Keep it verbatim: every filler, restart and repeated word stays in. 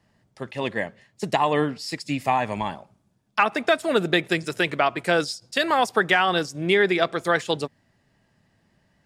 per kilogram. It's one dollar sixty-five a mile. I think that's one of the big things to think about because ten miles per gallon is near the upper thresholds of